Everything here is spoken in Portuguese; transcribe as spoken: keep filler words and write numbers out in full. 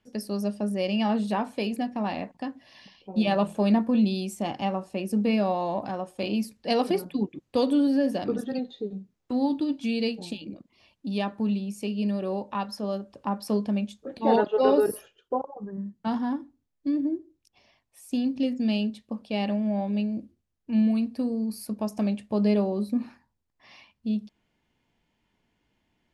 as pessoas a fazerem, ela já fez naquela época. E ela Caramba. foi na polícia, ela fez o B O, ela fez, ela fez Ah, tudo, todos os tudo exames, direitinho. tudo Tá. direitinho. E a polícia ignorou absolut, absolutamente Porque era jogador de todos. futebol, né? Aham, uhum. Simplesmente porque era um homem muito supostamente poderoso e